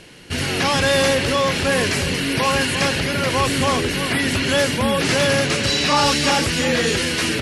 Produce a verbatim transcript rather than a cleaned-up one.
Polska krwotok i z drewotem walka z tym.